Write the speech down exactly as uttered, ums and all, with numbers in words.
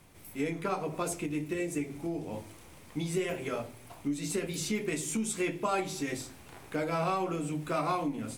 E encara pas que de temps en cours. Miseria, los serviciers per sus repaises, cagarau los ucaraunias.